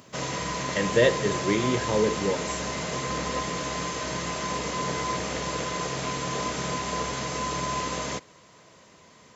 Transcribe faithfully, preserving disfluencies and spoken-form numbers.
And that is really how it was.